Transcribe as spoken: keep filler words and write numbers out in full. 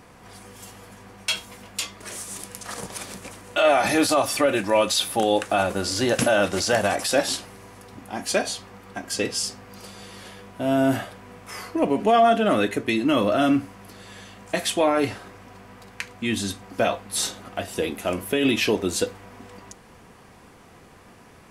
Uh, here's our threaded rods for uh, the Z uh, the Z axis. Axis? Axis. Uh, probably. Well, I don't know. They could be no. Um, X Y uses belts, I think. I'm fairly sure the Z.